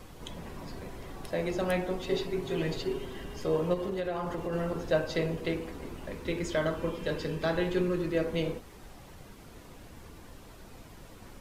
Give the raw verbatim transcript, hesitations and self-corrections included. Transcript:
I guess আমরা একদম শেষের দিকে চলে এসেছি। সো নতুন যারা এন্টারপ্রেনার হতে যাচ্ছেন, টেক টেক স্টার্ট আপ করতে যাচ্ছেন, তাদের জন্য যদি আপনি